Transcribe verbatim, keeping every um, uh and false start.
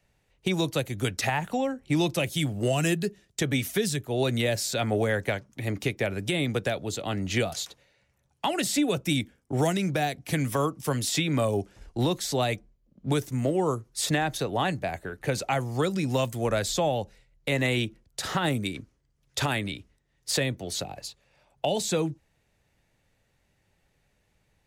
He looked like a good tackler. He looked like he wanted to be physical. And yes, I'm aware it got him kicked out of the game, but that was unjust. I want to see what the running back convert from S E M O looks like with more snaps at linebacker, because I really loved what I saw in a tiny, tiny sample size. Also,